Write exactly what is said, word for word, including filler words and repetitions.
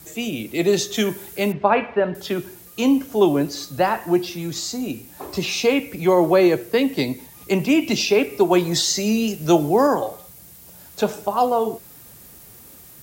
feed. It is to invite them to influence that which you see, to shape your way of thinking, indeed to shape the way you see the world, to follow